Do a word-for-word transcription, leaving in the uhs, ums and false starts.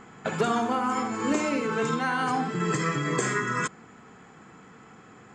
I don't want to leave it now.